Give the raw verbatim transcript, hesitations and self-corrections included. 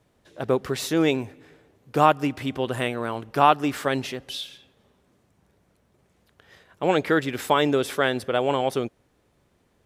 about pursuing godly people to hang around, godly friendships. I want to encourage you to find those friends, but I want to also